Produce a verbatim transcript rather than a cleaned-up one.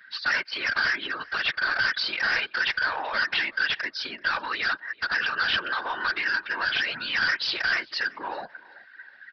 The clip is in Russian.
сайте ар ю точка ар ти ай точка орг точка ти дабл ю, а также в нашем новом мобильном приложении ар ти ай to go.